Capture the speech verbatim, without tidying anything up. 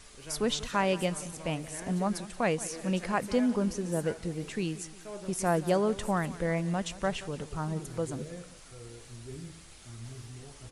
swished high against its banks, and once or twice, when he caught dim glimpses of it through the trees, he saw a yellow torrent bearing much brushwood upon its bosom.